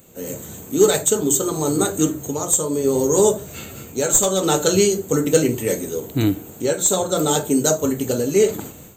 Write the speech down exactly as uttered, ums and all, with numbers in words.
ಇವರು ಆಕ್ಚುಲ್ ಮುಸಲ್ಮಾನ್ನ ಇವ್ರು ಕುಮಾರಸ್ವಾಮಿ ಅವರು ಎರಡ್ ಸಾವಿರದ ನಾಲ್ಕಲ್ಲಿ ಪೊಲಿಟಿಕಲ್ ಎಂಟ್ರಿ ಆಗಿದ್ದವರು. ಎರಡ್ ಸಾವಿರದ ನಾಲ್ಕಿಂದ ಪೊಲಿಟಿಕಲ್ ಅಲ್ಲಿ